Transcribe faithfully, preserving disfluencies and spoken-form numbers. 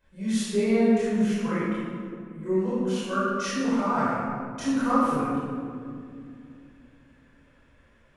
You stand too straight. Your looks are too high, too confident.